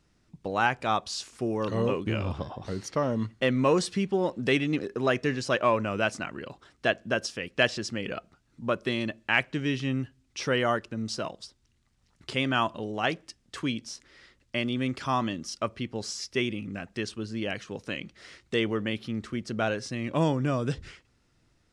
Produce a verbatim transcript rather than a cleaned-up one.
Black Ops four oh, logo. Oh, it's time. And most people, they didn't even, like, they're just like, oh, no, that's not real. That That's fake. That's just made up. But then Activision, Treyarch themselves came out, liked tweets and even comments of people stating that this was the actual thing. They were making tweets about it saying, oh, no, th-